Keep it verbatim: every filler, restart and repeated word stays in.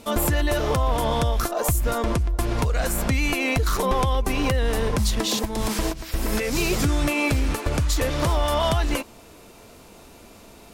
فاصله ها خستم پر از بی خوابیه چشمان نمیدونی چه حالی